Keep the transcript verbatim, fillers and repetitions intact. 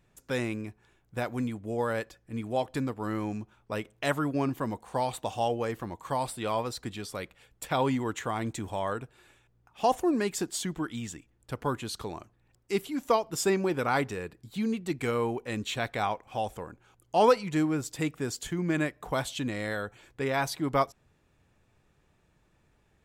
thing that when you wore it and you walked in the room, like everyone from across the hallway, from across the office could just like tell you were trying too hard. Hawthorne makes it super easy to purchase cologne. If you thought the same way that I did, you need to go and check out Hawthorne. All that you do is take this two minute questionnaire. They ask you about